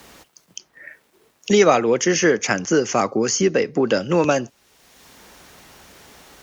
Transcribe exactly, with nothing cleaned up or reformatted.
利瓦罗芝士产自法国西北部的诺曼